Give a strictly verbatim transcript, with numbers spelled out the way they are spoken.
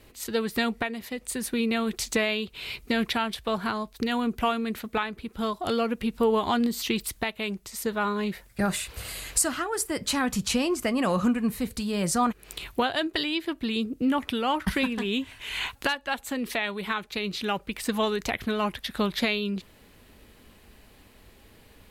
So there was no benefits as we know today, no charitable help, no employment for blind people. A lot of people were on the streets begging to survive. Gosh. So how has the charity changed then, you know, one hundred fifty years on? Well, unbelievably, not a lot really. that That's unfair. We have changed a lot because of all the technological change.